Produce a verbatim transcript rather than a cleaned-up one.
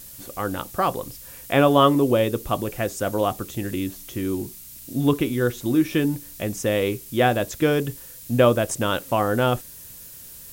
are not problems. And along the way, the public has several opportunities to look at your solution and say, yeah, that's good. No, that's not far enough.